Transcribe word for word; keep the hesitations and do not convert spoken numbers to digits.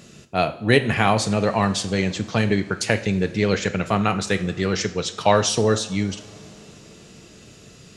uh, Rittenhouse and other armed civilians who claim to be protecting the dealership. And if I'm not mistaken, the dealership was CarSource used